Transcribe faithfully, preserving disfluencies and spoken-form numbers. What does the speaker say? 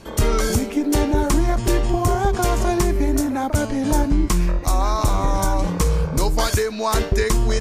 Wicked men are rape the poor cause we're living in a Babylon. Ah, no for them want take with